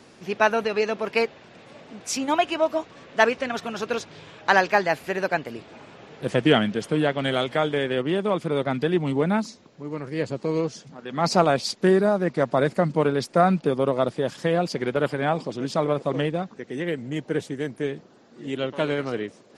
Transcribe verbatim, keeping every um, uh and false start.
Principado de Oviedo, porque, si no me equivoco, David, tenemos con nosotros al alcalde, Alfredo Cantelli. Efectivamente, estoy ya con el alcalde de Oviedo, Alfredo Cantelli, muy buenas. Muy buenos días a todos. Además, a la espera de que aparezcan por el stand Teodoro García Egea, el secretario general, José Luis Álvarez Almeida. De que llegue mi presidente y el alcalde de Madrid.